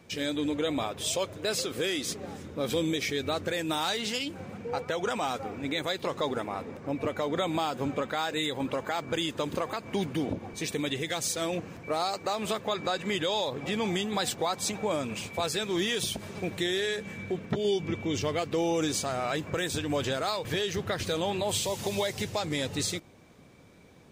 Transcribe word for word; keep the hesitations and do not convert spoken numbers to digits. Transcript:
mexendo no gramado. Só que dessa vez nós vamos mexer da drenagem até o gramado. Ninguém vai trocar o gramado. Vamos trocar o gramado, vamos trocar a areia, vamos trocar a brita, vamos trocar tudo. Sistema de irrigação para darmos uma qualidade melhor de no mínimo mais quatro, cinco anos. Fazendo isso com que o público, os jogadores, a imprensa de modo geral, veja o Castelão não só como equipamento, e sim